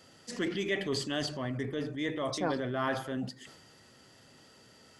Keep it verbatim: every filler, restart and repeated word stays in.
quickly get Husna's point, because we are talking sure. about the large films.